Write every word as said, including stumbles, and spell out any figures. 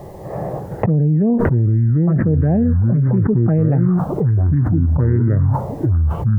chorizo, chorizo, maso dal, and seafood paella. And seafood paella.